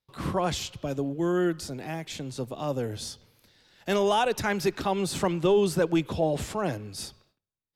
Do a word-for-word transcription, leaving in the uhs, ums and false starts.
crushed by the words and actions of others. And a lot of times it comes from those that we call friends.